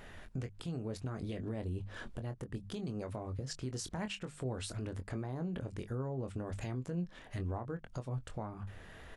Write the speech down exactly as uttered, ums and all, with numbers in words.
The king was not yet ready, but at the beginning of August he dispatched a force under the command of the Earl of Northampton and Robert of Artois.